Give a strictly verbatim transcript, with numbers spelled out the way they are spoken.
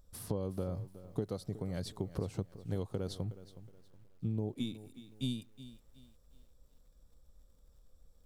да, който аз никога няма си купя, защото не го харесвам. Но и, и, и